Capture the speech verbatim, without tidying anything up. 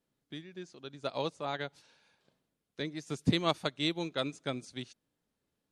Bildes oder dieser Aussage, denke ich, ist das Thema Vergebung ganz, ganz wichtig.